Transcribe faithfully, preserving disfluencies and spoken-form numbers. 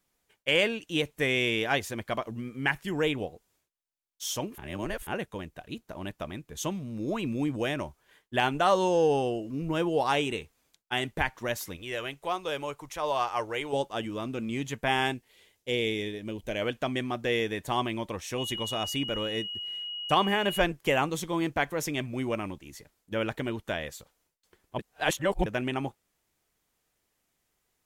Él y este, ay, se me escapa, Matthew Radwell. Son fenomenales comentaristas, honestamente. Son muy, muy buenos. Le han dado un nuevo aire a Impact Wrestling. Y de vez en cuando hemos escuchado a, a Radwell ayudando en New Japan. Eh, me gustaría ver también más de, de Tom en otros shows y cosas así. Pero eh, Tom Hannifan quedándose con Impact Wrestling es muy buena noticia. De verdad es que me gusta eso. Ya terminamos.